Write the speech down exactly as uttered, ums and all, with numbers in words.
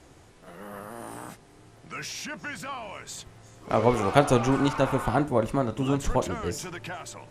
Aber komm schon, du kannst doch Jude nicht dafür verantwortlich machen, dass du so ein Schrott bist.